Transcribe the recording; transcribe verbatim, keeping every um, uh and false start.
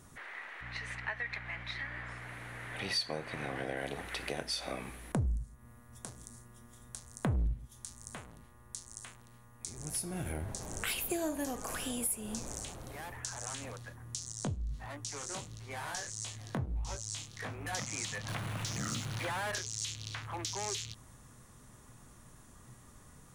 Just other dimensions? What are you smoking over there? I'd love to get some. What's the matter? I feel a little queasy. यार हरामी होता है। बहन चोदो, प्यार बहुत गंदा चीज है। प्यार हमको